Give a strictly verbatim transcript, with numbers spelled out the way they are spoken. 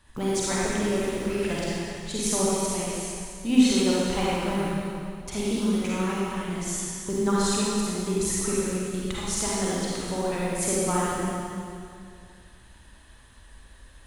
Glanced rapidly over the brief letter, she saw his face, usually of a pale brown, taking on a dry whiteness, with nostrils and lips quivering. He tossed down the letter before her and said violently,